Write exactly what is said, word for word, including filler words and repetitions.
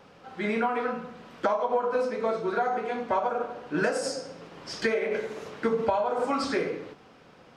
We need not even talk about this because Gujarat became powerless state to powerful state.